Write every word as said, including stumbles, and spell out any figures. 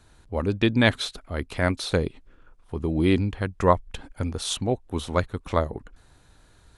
What it did next I can't say, for the wind had dropped and the smoke was like a cloud.